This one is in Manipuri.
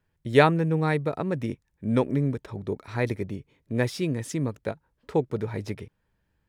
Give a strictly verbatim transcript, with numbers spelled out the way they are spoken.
ꯌꯥꯝꯅ ꯅꯨꯡꯉꯥꯏꯕ ꯑꯃꯗꯤ ꯅꯣꯛꯅꯤꯡꯕ ꯊꯧꯗꯣꯛ ꯍꯥꯏꯔꯒꯗꯤ ꯉꯁꯤ ꯉꯁꯤꯃꯛꯇ ꯊꯣꯛꯄꯗꯨ ꯍꯥꯏꯖꯒꯦ꯫